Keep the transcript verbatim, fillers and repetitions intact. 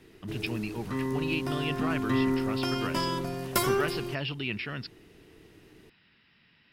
To join the over twenty-eight million drivers who trust Progressive. Progressive Casualty Insurance